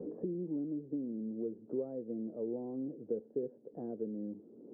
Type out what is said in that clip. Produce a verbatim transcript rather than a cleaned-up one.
C. Limousine was driving along the Fifth Avenue.